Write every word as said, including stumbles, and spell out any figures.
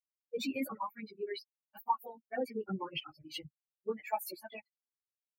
then she is on offering to viewers a thoughtful, relatively unvarnished observation, one that trusts her subject.